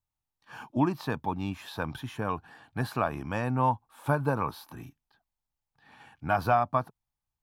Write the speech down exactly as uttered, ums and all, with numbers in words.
Ulice, po níž jsem přišel, nesla jméno Federal Street. Na západ